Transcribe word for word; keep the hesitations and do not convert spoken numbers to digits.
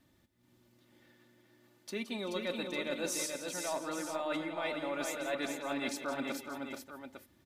Taking a look Taking at the data, this, data, this turned out really well. You might notice that I didn't run the experiment. The experiment, the experiment, the